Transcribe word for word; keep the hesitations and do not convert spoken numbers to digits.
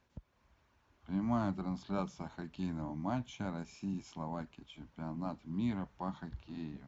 прямая трансляция хоккейного матча россия словакия чемпионат мира по хоккею